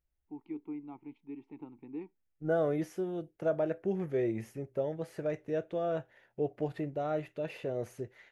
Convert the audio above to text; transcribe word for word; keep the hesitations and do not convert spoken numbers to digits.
porque eu tô indo na frente deles tentando vender? Não, isso trabalha por vez. Então você vai ter a tua oportunidade, tua chance.